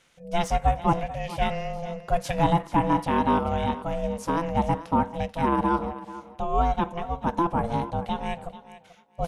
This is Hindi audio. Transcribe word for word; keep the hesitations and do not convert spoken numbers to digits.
जैसे कोई पॉलिटिशियन कुछ गलत करना चाह रहा हो या कोई इंसान गलत थॉट लेके आ रहा हो तो वो एक अपने को पता पड़ जाए, तो क्या मैं